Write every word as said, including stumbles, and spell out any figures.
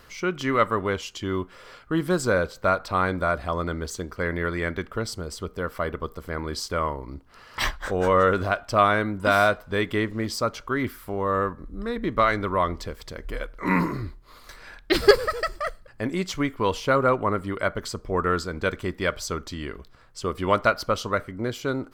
should you ever wish to revisit that time that Helen and Miss Sinclair nearly ended Christmas with their fight about the family stone, or that time that they gave me such grief for maybe buying the wrong TIFF ticket. And each week we'll shout out one of you epic supporters and dedicate the episode to you. So if you want that special recognition,